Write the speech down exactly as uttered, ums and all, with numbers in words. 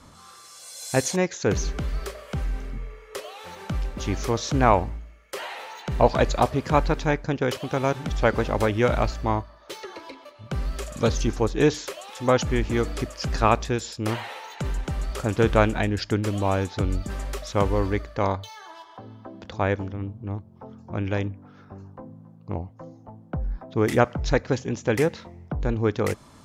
Als nächstes GeForce Now. Auch als A P K-Datei könnt ihr euch runterladen. Ich zeige euch aber hier erstmal, was GeForce ist. Zum Beispiel hier gibt es gratis, ne? Könnt ihr dann eine Stunde mal so ein Server-Rig da betreiben, dann, ne? Online. Ja. So, ihr habt SideQuest installiert, dann holt ihr euch